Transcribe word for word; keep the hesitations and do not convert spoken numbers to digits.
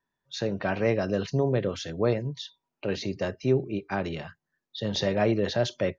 S'encarrega dels números següents, recitatiu i ària, sense gaires aspectes.